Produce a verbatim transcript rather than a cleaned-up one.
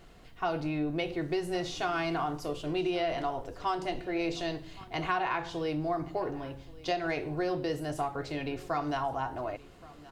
how do you make your business shine on social media and all of the content creation, and how to actually, more importantly, generate real business opportunity from all that noise.